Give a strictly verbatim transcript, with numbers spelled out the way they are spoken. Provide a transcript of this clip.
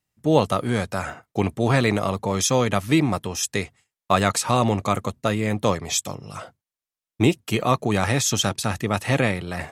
Puolta yötä, kun puhelin alkoi soida vimmatusti, ajaksi haamunkarkottajien toimistolla. Mikki, Aku ja Hessu säpsähtivät hereille